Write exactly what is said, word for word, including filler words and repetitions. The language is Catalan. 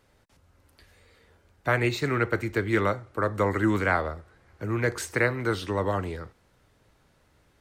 Va néixer en una petita vila prop del riu Drava, en un extrem d'Eslavònia.